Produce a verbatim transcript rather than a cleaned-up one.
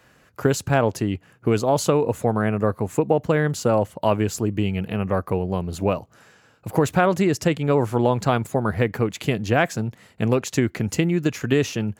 Chris Paddlety, who is also a former Anadarko football player himself, obviously being an Anadarko alum as well. Of course, Paddlety is taking over for longtime former head coach Kent Jackson and looks to continue the tradition